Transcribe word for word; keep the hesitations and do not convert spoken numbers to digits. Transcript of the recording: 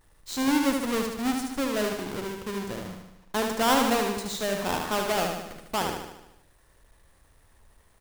She was the most beautiful lady in the kingdom, and Guy longed to show her how well he could fight.